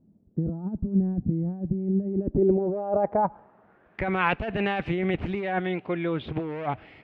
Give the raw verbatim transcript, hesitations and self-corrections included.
قراءتنا في هذه الليلة المباركة كما اعتدنا في مثلها من كل أسبوع